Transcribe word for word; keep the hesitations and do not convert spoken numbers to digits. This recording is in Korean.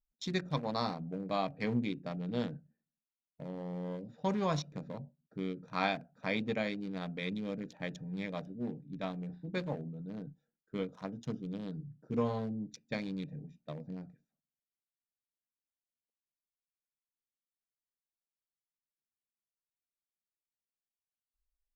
취득하거나 뭔가 배운 게 있다면은 어 서류화시켜서 그 가 가이드라인이나 매뉴얼을 잘 정리해 가지고 이다음에 후배가 오면은 그걸 가르쳐 주는 그런 직장인이 되고 싶다고 생각했어.